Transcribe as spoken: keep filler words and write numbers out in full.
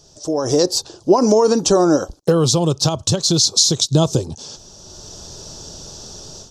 Four hits, one more than Turner. Arizona topped Texas six nothing.